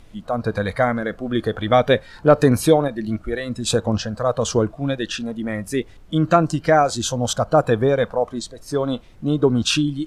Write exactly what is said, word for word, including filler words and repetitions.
di tante telecamere pubbliche e private, l'attenzione degli inquirenti si è concentrata su alcune decine di mezzi. In tanti casi sono scattate vere e proprie ispezioni nei domicili